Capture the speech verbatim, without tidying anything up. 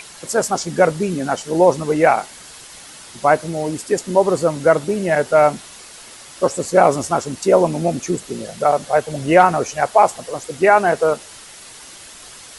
процесс нашей гордыни, нашего ложного «я». Поэтому естественным образом гордыня – это то, что связано с нашим телом, умом, чувствами. Да? Поэтому гьяна очень опасна, потому что гьяна – это